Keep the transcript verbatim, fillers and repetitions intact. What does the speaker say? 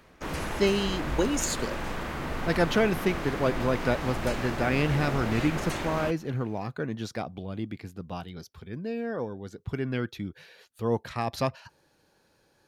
they wasted. Like, I'm trying to think that, like, like that was that. Did Diane have her knitting supplies in her locker and it just got bloody because the body was put in there, or was it put in there to throw cops off?